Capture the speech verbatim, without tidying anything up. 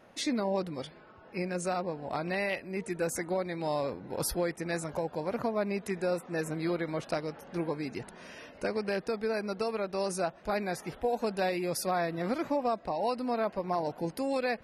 Išli na odmor i na zabavu, a ne niti da se gonimo osvojiti ne znam koliko vrhova, niti da ne znam jurimo šta god drugo vidjeti. Tako da je to bila jedna dobra doza planinarskih pohoda i osvajanja vrhova, pa odmora, pa malo kulture.